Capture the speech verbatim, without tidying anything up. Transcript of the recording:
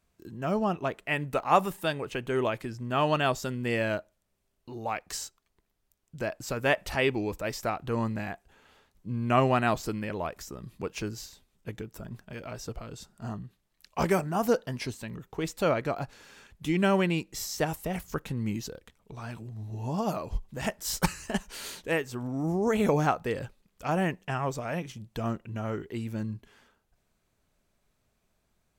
no one, like, and the other thing which I do like is no one else in there likes that. So that table, if they start doing that, no one else in there likes them, which is a good thing, I, I suppose. Um, I got another interesting request too. I got, a, do you know any South African music? Like, whoa, that's that's real out there. I don't. And I was like, I actually don't know even